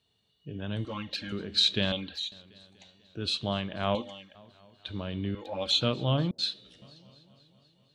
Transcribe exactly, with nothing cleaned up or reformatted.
And then I'm going to extend this line out to my new offset lines.